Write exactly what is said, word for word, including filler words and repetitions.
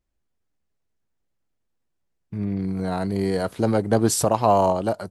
مم، يعني افلام اجنبي الصراحه لا.